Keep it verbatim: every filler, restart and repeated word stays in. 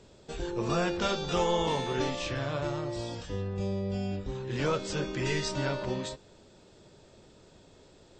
В этот добрый час льется песня пусть.